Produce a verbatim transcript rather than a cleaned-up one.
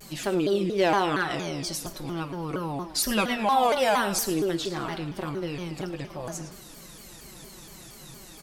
di famiglia, e c'è stato un lavoro sulla memoria, sull'immaginario, entrambe, entrambe le cose.